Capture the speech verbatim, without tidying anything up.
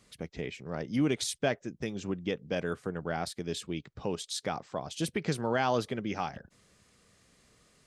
expectation, right? You would expect that things would get better for Nebraska this week post Scott Frost, just because morale is going to be higher.